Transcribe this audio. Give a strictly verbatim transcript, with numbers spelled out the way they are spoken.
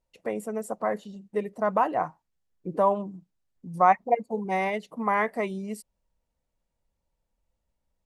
pensa nessa parte de- dele trabalhar. Então, vai para o médico, marca isso.